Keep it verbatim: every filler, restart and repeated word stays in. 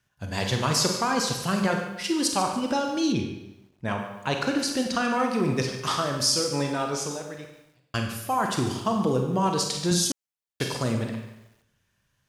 Imagine my surprise to find out she was talking about me. Now, I could have spent time arguing that I'm certainly not a celebrity. I'm far too humble and modest to deserve to claim an